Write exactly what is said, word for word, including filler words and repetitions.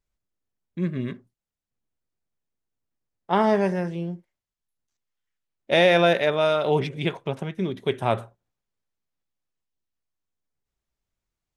Uhum. Ah, é verdade. É, ela, ela hoje em dia é completamente inútil, coitada.